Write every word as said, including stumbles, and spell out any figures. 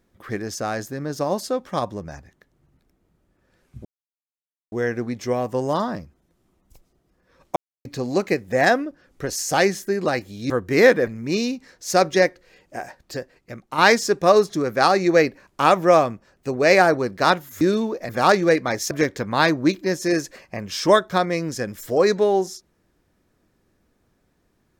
criticize them is also problematic. Where do we draw the line? Are we to look at them precisely like you forbid and me subject uh, to, am I supposed to evaluate Avram the way I would God you evaluate my subject to my weaknesses and shortcomings and foibles?